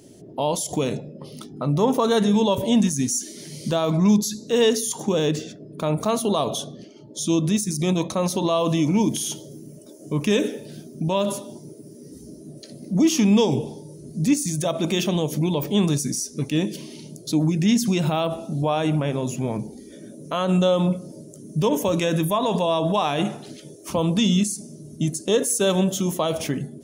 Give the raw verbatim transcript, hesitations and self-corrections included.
or square. And don't forget the rule of indices, that root a squared can cancel out. So this is going to cancel out the roots. Okay? But we should know this is the application of rule of indices. Okay? So with this we have y minus one. And um, don't forget the value of our y from this, it's eight seven two five three.